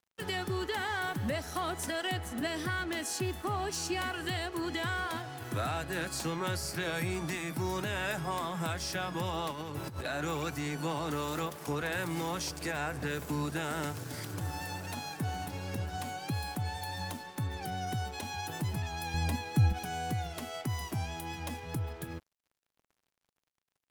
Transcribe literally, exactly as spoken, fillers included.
بودم به خاطرت به همه چی پشیارده بودم. بعد تو مثل این دیوونه ها هر شبا در و دیوارا رو پر مشت کرده بودم.